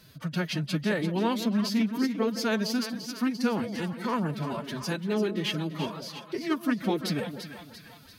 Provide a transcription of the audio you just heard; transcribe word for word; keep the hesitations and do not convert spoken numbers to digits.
Protection today will also receive free roadside assistance, free towing, and car rental options at no additional cost. Get your free quote today.